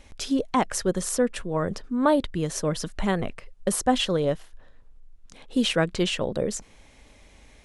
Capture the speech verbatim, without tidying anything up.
T X with a search warrant might be a source of panic, especially if... He shrugged his shoulders.